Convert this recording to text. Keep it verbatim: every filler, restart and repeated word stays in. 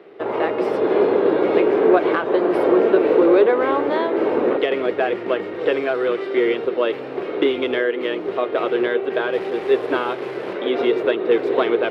affects like what happens with the fluid around them. Getting like that, like getting that real experience of like being a nerd and getting to talk to other nerds about it, because it's not the easiest thing to explain with